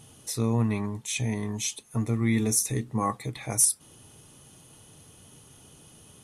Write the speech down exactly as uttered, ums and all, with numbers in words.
Zoning changed and the real estate market has